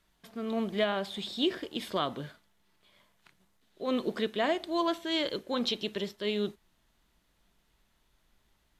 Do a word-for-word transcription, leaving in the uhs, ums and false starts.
В основном для сухих и слабых. Он укрепляет волосы, кончики пристают